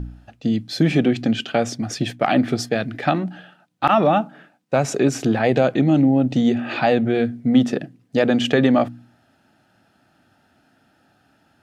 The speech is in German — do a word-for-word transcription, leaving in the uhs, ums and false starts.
die Psyche durch den Stress massiv beeinflusst werden kann. Aber das ist leider immer nur die halbe Miete. Ja, dann stell dir mal